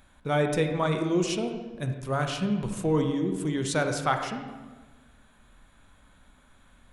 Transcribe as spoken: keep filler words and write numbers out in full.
Did I take my Ilusha and thrash him before you for your satisfaction?